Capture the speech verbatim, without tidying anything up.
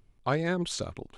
I am settled.